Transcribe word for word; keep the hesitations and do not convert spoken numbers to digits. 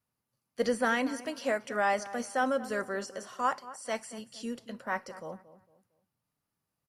The design has been characterized by some observers as hot, sexy, cute, and practical.